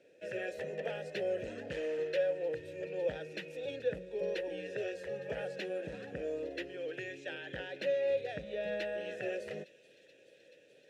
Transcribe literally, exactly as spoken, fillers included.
He's a super story, no, they want to know as it's in the go. He's a super story, no, if you only shine, yeah, yeah, yeah. He's a super